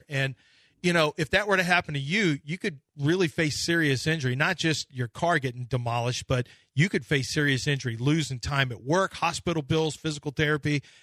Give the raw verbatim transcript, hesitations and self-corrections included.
And, you know, if that were to happen to you, you could really face serious injury, not just your car getting demolished, but you could face serious injury, losing time at work, hospital bills, physical therapy.